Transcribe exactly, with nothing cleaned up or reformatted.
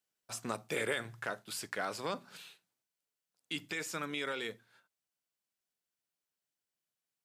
на терен, както се казва, и те са намирали